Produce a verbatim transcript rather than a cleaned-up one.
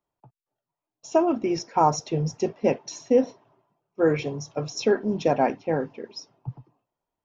Some of these costumes depict Sith versions of certain Jedi characters.